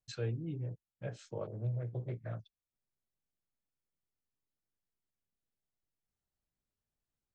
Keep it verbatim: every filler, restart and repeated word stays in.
Isso aí é, é foda, né? É complicado.